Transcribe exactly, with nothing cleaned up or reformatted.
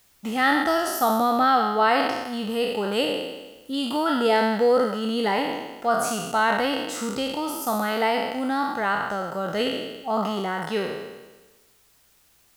देहान्तसम्ममा white इभेकोले ego ल्याम्बोर्गिनीलाई पछि पार्दै छुटेको समयलाई पुनः प्राप्त गर्दै अघि लाग्यो।